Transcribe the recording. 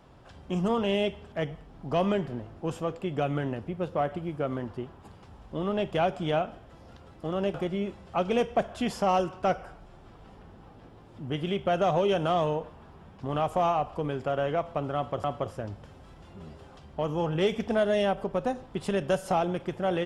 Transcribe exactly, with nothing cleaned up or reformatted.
इन्होंने एक गवर्नमेंट ने, उस वक्त की गवर्नमेंट ने, पीपल्स पार्टी की गवर्नमेंट थी, उन्होंने क्या किया, उन्होंने कहा जी अगले पच्चीस साल तक बिजली पैदा हो या ना हो मुनाफा आपको मिलता रहेगा पंद्रह परसेंट। और वो ले कितना रहे हैं आपको पता है? पिछले दस साल में कितना ले